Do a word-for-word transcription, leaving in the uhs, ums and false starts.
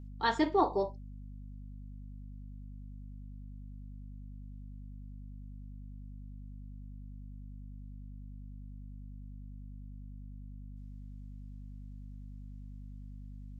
hace poco.